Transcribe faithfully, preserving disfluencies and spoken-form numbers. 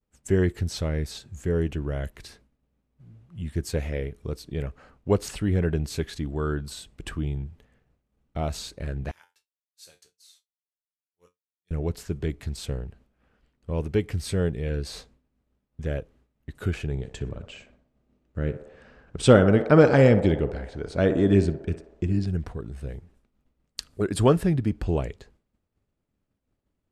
very concise, very direct. You could say, hey, let's, you know, what's three hundred sixty words between us and that sentence? What, you know, what's the big concern? Well, the big concern is that you're cushioning it too much, right? I'm sorry, I'm gonna, I'm gonna, I am going to go back to this. I, it is a, it, it is an important thing. It's one thing to be polite.